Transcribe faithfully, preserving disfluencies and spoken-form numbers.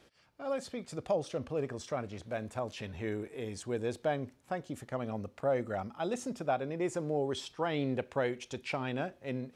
Uh, let's speak to the pollster and political strategist Ben Telchin, who is with us. Ben, thank you for coming on the programme. I listened to that, and it is a more restrained approach to China in,